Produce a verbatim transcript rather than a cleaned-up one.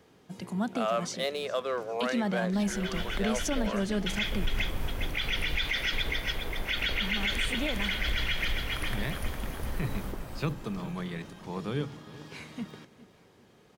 って困っていたらしい。駅まで案内すると嬉しそうな表情で去っていった。お前すげえな。えちょっとの思いやりと行動よ。